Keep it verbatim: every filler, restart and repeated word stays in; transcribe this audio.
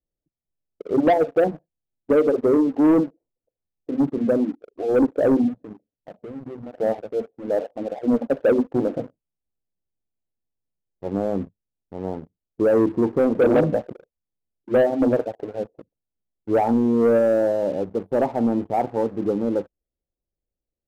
اللاعب ده جايب أربعين جول في الموسم ده وهو لسه أول موسم. أربعين جول مرة واحدة كده، بسم الله الرحمن الرحيم، وما خدش أي بطولة كمان. تمام تمام. في أي بطولة كان ده الأربع كده؟ لا هم الأربع كلها. يعني آه، ده بصراحة أنا مش عارف أودي جمالك